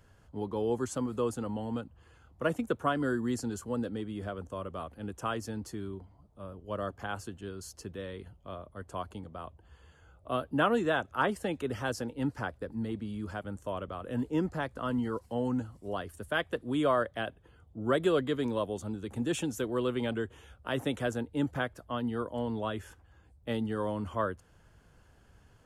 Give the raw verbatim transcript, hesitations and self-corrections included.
We'll go over some of those in a moment. But I think the primary reason is one that maybe you haven't thought about, and it ties into uh, what our passages today uh, are talking about. Uh, not only that, I think it has an impact that maybe you haven't thought about, an impact on your own life. The fact that we are at regular giving levels under the conditions that we're living under, I think has an impact on your own life and your own heart.